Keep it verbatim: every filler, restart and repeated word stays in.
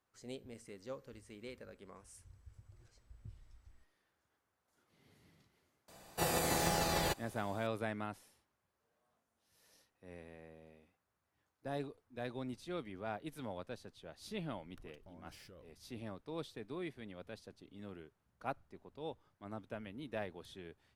私にメッセージを取り次いでいただきます。皆さんおはようございます。えー、だいご日曜日はいつも私たちは詩篇を見ています。えー、詩篇を通してどういうふうに私たち祈るかっていうことを学ぶためにだいご週